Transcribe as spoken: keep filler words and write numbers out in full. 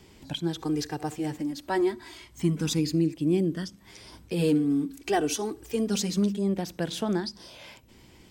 Personas con discapacidad en España, ciento seis mil quinientas. Eh, claro, son ciento seis mil quinientas personas